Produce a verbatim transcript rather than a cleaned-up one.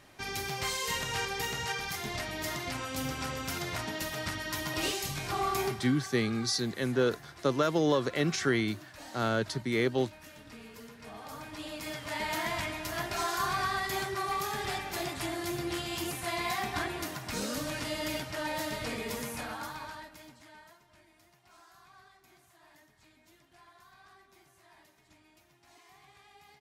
Do things and, and the the level of entry uh, to be able